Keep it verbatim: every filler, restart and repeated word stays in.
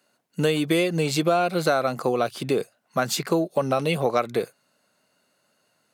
नैबे नैजिबा रोजा रांखौ लाखिदो, मानसिखौ अन्नानै हगारदो।